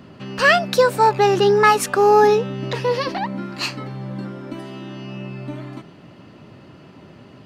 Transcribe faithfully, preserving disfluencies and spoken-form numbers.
Thank you for building my school.